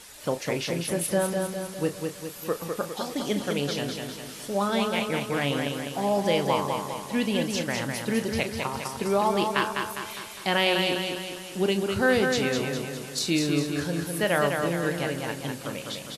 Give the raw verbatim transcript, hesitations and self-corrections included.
filtration system with, with, with for, for all the information flying at your brain all day long, through the Instagrams, through the TikToks, through all the apps. And I would encourage you to consider where you're getting that information.